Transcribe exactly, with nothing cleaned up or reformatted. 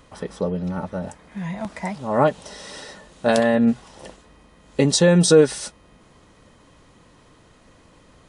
of it flowing in and out of there. Right, okay. All right. Um, in terms of